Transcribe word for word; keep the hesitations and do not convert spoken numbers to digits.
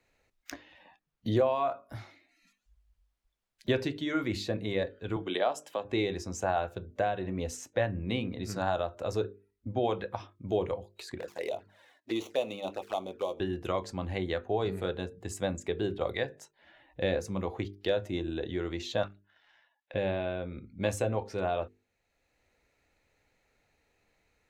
Ja, jag tycker Eurovision är roligast för att det är liksom så här, för där är det mer spänning. Det är så här att, alltså, både, ah, både och skulle jag säga. Det är ju spänningen att ta fram ett bra bidrag som man hejar på inför mm. det, det svenska bidraget eh, som man då skickar till Eurovision. Eh, men sen också det här att